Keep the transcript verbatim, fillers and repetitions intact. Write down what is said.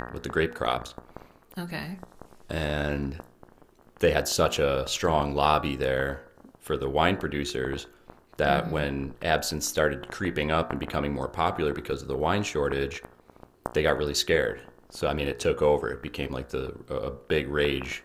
with the grape crops. Okay. And they had such a strong lobby there for the wine producers that mm-hmm. when absinthe started creeping up and becoming more popular because of the wine shortage, they got really scared. So, I mean, it took over. It became like the a big rage